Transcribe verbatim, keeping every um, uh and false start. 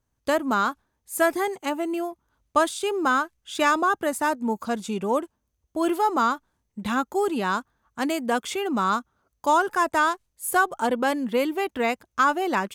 ઉત્તરમાં southern avenue, પશ્ચિમમાં Shyama Prasad Mukherjee road, પૂર્વમાં ઢાકુરિયા અને દક્ષિણમાં કોલકાતા સબઅર્બન રેલવે ટ્રેક આવેલા છે.